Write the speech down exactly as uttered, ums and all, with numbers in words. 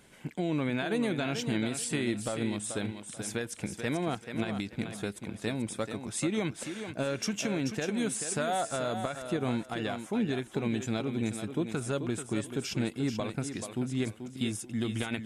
U novinarenju u današnjoj emisiji bavimo se svetskim temama, najbitnijom svetskom temom, svakako Sirijom. Čućemo intervju sa Bahtijerom Aljafom, direktorom Međunarodnog instituta za bliskoistočne i balkanske studije iz Ljubljane.